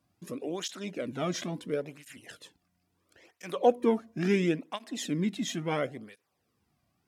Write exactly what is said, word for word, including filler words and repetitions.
van Oostenrijk en Duitsland werden gevierd. In de optocht reed een antisemitische wagen met